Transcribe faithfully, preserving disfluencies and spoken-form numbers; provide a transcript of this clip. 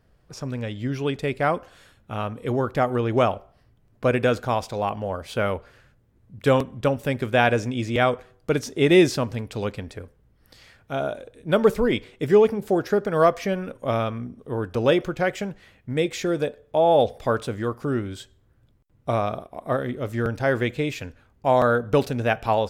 something I usually take out, um, it worked out really well, but it does cost a lot more. So don't don't think of that as an easy out, but it's it is something to look into. Uh, number three, if you're looking for trip interruption um, or delay protection, make sure that all parts of your cruise, uh, are, of your entire vacation, are built into that policy.